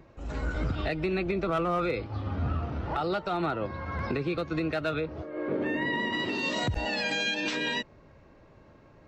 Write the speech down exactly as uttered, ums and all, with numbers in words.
একদিন একদিন তো ভালো হবে। আল্লাহ তো আমারও, দেখি কতদিন কাঁদাবে।